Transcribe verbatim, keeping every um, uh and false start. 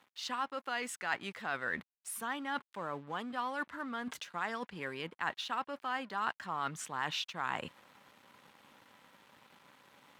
Shopify's got you covered. Sign up for a one dollar per month trial period at shopify.com slash try.